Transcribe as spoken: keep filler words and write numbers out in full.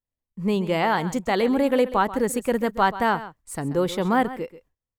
நீங்க அஞ்சு தலைமுறைகளை பார்த்து ரசிக்கிறத பார்த்தா சந்தோஷமா இருக்கு.